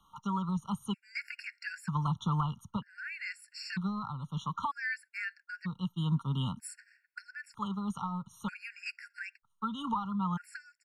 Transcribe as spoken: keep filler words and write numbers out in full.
delivers a significant dose of electrolytes, but minus sugar, artificial colors, and other iffy ingredients. Element's flavors are so unique, like fruity watermelon, salt,